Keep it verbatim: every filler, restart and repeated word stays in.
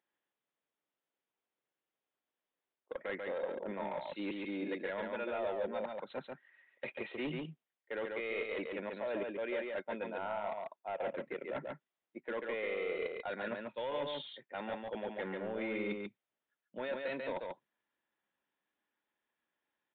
Correcto, no, si, si le queremos ver el lado bueno a las cosas, es que sí, creo que el que no sabe la historia está condenado a repetirla, y creo que al menos todos estamos como que muy, muy atentos